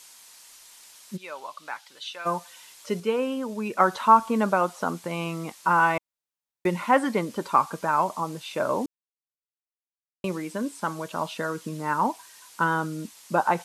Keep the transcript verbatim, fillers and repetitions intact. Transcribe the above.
Yo, welcome back to the show. Today we are talking about something I've been hesitant to talk about on the show. Many reasons, some which I'll share with you now. Um, but I